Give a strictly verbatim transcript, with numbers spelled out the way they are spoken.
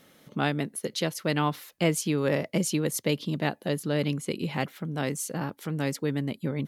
moments that just went off as you were as you were speaking about those learnings that you had from those uh, from those women that you were